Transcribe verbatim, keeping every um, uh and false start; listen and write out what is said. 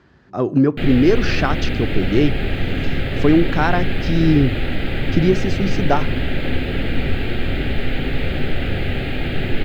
O meu primeiro chat que eu peguei foi um cara que queria se suicidar.